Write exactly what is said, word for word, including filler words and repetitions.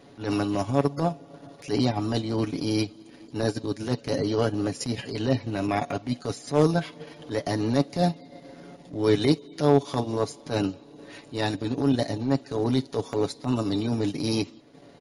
لما النهارده تلاقيه عمال يقول ايه؟ نسجد لك ايها المسيح الهنا مع ابيك الصالح لانك ولدت وخلصتنا. يعني بنقول لانك ولدت وخلصتنا من يوم الايه؟